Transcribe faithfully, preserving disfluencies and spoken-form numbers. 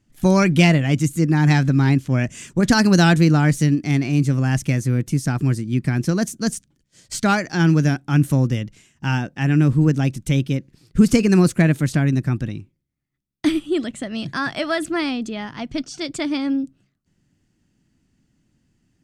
Forget it. I just did not have the mind for it. We're talking with Audrey Larson and Angel Velasquez, who are two sophomores at UConn. So let's let's start on with uh, Unfolded. Uh, I don't know who would like to take it. Who's taking the most credit for starting the company? He looks at me. Uh, it was my idea. I pitched it to him